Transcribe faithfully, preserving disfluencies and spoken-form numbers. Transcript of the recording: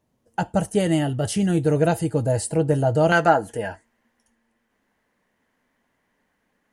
Appartiene al bacino idrografico destro della Dora Baltea.